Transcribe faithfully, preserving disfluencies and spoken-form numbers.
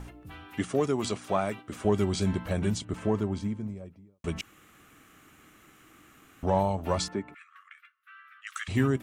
Before there was a flag, before there was independence, before there was even the idea of a raw, rustic, and rooted. You could hear it